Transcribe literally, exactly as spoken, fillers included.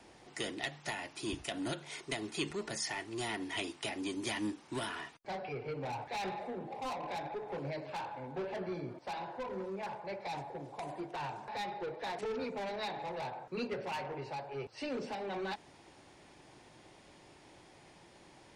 เกินอัตราที่กำหนดดังที่ผู้ประสานงานให้การยืนยันว่าสังเกตเห็นว่าการคุ้มครองการทุกคนแห่งชาติบ่ทันดีสร้างความยุ่งยากในการคุ้มครองติดตามการกวดการบ่มีพนักงานของรัฐมีแต่ฝ่ายบริษัทเองสิ่งสั่งนำหน้า